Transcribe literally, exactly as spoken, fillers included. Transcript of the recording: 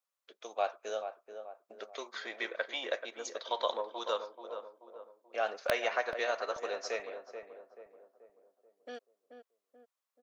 الدكتور بعد كده بعد كده بعد كده الدكتور في بيبقى فيه أكيد نسبة خطأ موجودة في يعني في أي حاجة فيها تدخل إنساني يعني.